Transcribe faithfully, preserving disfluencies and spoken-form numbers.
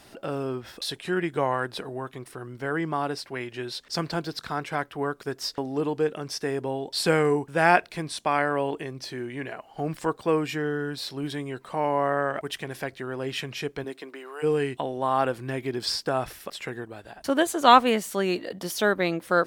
of security guards are working for very modest wages. Sometimes it's contract work that's a little bit unstable. So that can spiral into, you know, home foreclosures, losing your car, which can affect your relationship, and it can be really a lot of negative stuff that's triggered by that. So this is obviously disturbing for,